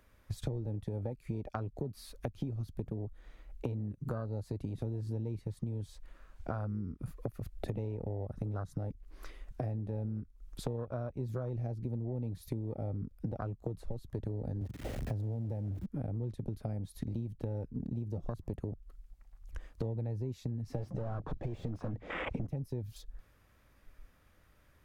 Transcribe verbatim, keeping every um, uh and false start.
told them to evacuate Al-Quds, a key hospital in Gaza City. So this is the latest news um, of, of today, or I think last night. And um, so uh, Israel has given warnings to um, the Al-Quds hospital and has warned them uh, multiple times to leave the leave the hospital. The organization says there are patients and intensives